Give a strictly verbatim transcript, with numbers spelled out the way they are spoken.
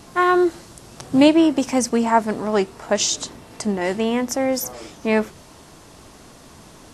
Um, maybe because we haven't really pushed to know the answers. You know,